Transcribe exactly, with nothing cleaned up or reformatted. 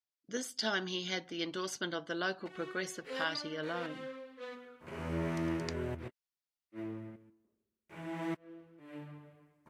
This time he had the endorsement of the local Progressive Party alone.